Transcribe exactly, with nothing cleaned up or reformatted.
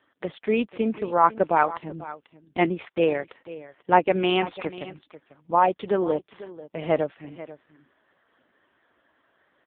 The street seemed to rock about him, and he stared, like a man stricken, white to the lips, ahead of him.